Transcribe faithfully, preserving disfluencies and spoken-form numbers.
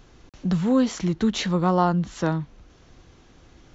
двое с летучего голландца